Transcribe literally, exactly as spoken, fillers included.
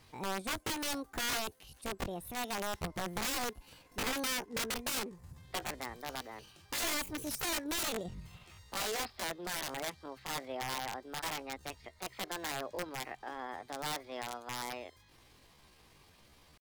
Жителям Калик ću prije svega lijepo pozdraviti. Vama, dobar dan. Dobar dan, dobar dan. Evo smo se što odmorili? Pa još se odmorilo, još smo u fazi ovaj, odmaranja, tek, tek sad onaj umor uh, dolazi ovaj,